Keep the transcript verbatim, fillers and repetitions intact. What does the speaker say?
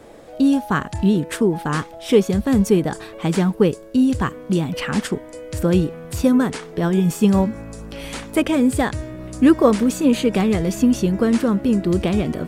依法予以处罚，涉嫌犯罪的还将会依法立案查处，所以千万不要任性哦。再看一下，如果不幸是感染了新型冠状病毒感染的